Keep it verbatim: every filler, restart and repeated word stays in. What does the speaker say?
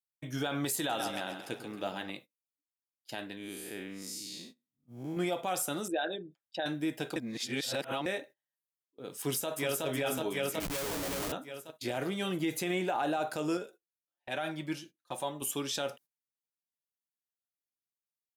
güvenmesi lazım yani bir takımda hani kendini e, bunu yaparsanız yani kendi takımında fırsat yaratabilirsiniz. Yaratabilirsiniz. Gervinho'nun yeteneğiyle alakalı herhangi bir kafamda soru işareti